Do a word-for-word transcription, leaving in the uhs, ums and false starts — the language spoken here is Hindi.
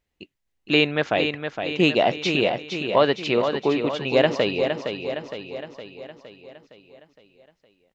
प्लेन में फाइट, प्लेन में फाइट, ठीक है, अच्छी है, अच्छी है, बहुत अच्छी है, उसको कोई कुछ नहीं कह रहा, सही है, सही है, सही है, सही है, सही है, सही है, सही है, सही है।